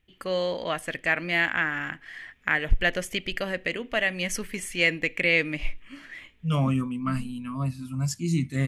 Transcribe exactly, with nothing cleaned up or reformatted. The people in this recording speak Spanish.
o acercarme a, a, a los platos típicos de Perú, para mí es suficiente, créeme. No, yo me imagino, eso es una exquisitez.